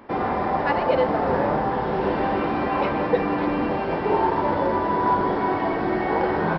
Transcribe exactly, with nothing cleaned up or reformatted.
I think it is over.